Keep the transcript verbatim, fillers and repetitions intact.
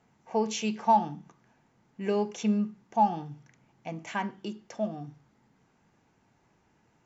Ho Chee Kong, Low Kim Pong and Tan I Tong